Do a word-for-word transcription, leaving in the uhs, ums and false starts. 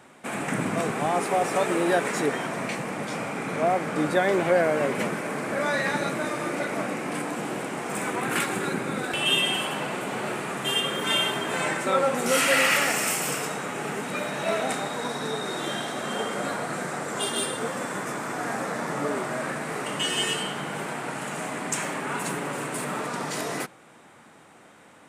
ঘাস ফাস সব নিয়ে যাচ্ছে, সব ডিজাইন হয়ে গেছে।